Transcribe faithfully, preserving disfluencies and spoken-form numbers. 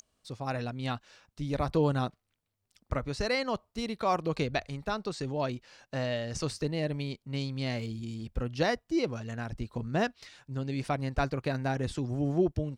posso fare la mia tiratona proprio sereno. Ti ricordo che, beh, intanto se vuoi eh, sostenermi nei miei progetti e vuoi allenarti con me, non devi fare nient'altro che andare su w w w punto